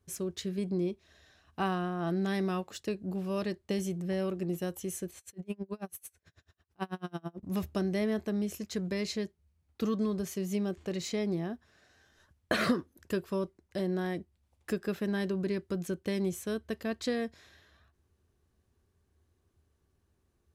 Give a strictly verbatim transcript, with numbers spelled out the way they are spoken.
са очевидни. А, най-малко ще говорят тези две организации с един глас. А, в пандемията мисля, че беше трудно да се взимат решения. Какво е най- какъв е най-добрият път за тениса. Така че